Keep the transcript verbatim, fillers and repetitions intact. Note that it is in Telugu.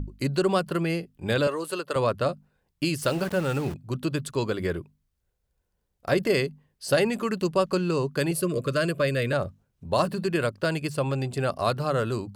ఇద్దరు మాత్రమే నెల రోజుల తర్వాత ఈ సంఘటనను గుర్తు తెచ్చుకోగలిగారు, అయితే సైనికుడి తుపాకుల్లో కనీసం ఒకదాని పైనైనా బాధితుడి రక్తానికి సంబంధించిన ఆధారాలు.